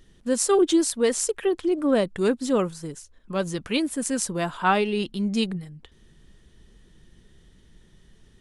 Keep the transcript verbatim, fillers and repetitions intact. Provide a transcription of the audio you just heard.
The soldiers were secretly glad to observe this, but the princesses were highly indignant.